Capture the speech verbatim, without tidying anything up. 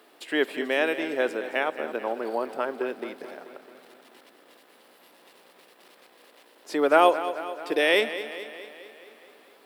History of humanity, has it happened, and only one time did it need to happen. See, without today,